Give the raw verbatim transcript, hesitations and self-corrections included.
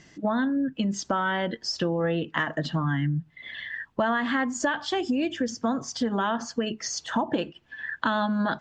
one inspired story at a time. Well, I had such a huge response to last week's topic. Um,